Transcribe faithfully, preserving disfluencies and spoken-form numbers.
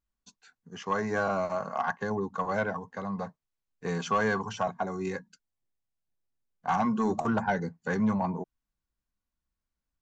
شويه عكاوي وكوارع والكلام ده، آه، شويه بيخش على الحلويات. عنده كل حاجه فاهمني. ومن-